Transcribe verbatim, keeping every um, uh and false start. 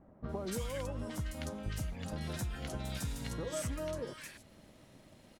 Поем все родное.